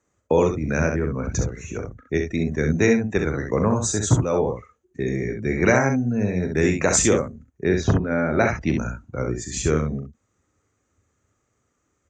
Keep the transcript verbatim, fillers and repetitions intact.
ordinario en nuestra región. Este intendente le reconoce su labor eh, de gran eh, dedicación. Es una lástima la decisión